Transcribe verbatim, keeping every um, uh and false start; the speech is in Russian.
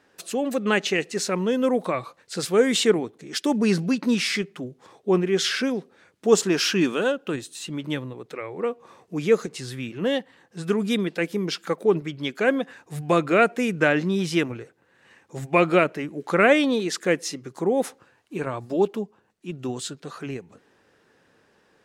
в одночасье со мной на руках, со своей сироткой. И чтобы избыть нищету, он решил после Шива, то есть семидневного траура, уехать из Вильны с другими такими же, как он, бедняками в богатые дальние земли. В богатой Украине искать себе кров и работу и досыта хлеба.